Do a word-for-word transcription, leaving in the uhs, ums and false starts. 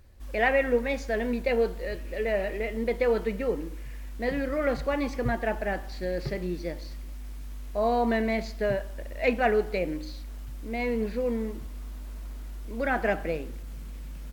E l'ave l'umesta, non mi metteu a tugiun. Me dui rules quan és que m'ha atrapat cerises. Oh, me mesta, ell va el temps. Me vinc un, un altre prei.